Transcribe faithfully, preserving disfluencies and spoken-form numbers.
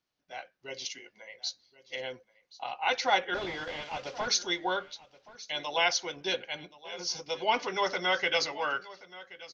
that registry of names. And uh, I tried earlier, and uh, the first three worked, and the last one didn't. And the one for North America doesn't work.